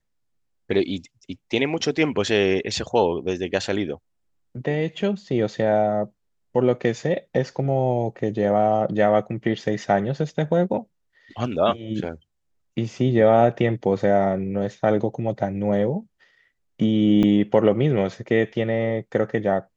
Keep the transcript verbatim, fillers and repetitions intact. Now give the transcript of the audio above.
Pero, ¿y, y tiene mucho tiempo ese, ese juego desde que ha salido? De hecho, sí, o sea, por lo que sé, es como que lleva, ya va a cumplir seis años este juego Anda, o y, sea, y sí, lleva tiempo, o sea, no es algo como tan nuevo y por lo mismo, es que tiene, creo que ya